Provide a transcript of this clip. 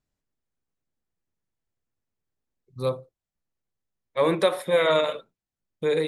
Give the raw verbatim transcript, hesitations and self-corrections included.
بالظبط. لو انت في في